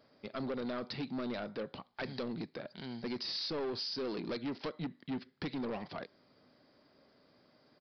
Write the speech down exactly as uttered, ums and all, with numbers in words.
I'm going to now take money out of their pocket. I don't get that. Mm. Like, it's so silly. Like, you're, you're, you're picking the wrong fight.